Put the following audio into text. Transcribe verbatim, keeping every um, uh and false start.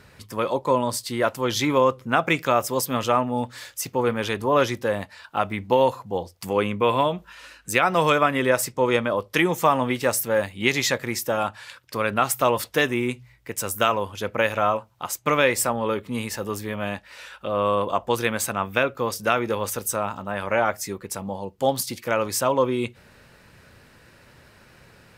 tvoje okolnosti a tvoj život. Napríklad z ôsmeho žalmu si povieme, že je dôležité, aby Boh bol tvojím Bohom. Z Jánovho evanjelia si povieme o triumfálnom víťazstve Ježiša Krista, ktoré nastalo vtedy, keď sa zdalo, že prehral. A z prvej Samuelovej knihy sa dozvieme uh, a pozrieme sa na veľkosť Dávidovho srdca a na jeho reakciu, keď sa mohol pomstiť kráľovi Saulovi.